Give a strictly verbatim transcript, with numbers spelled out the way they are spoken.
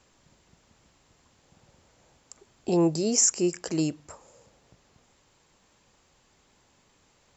индийский клип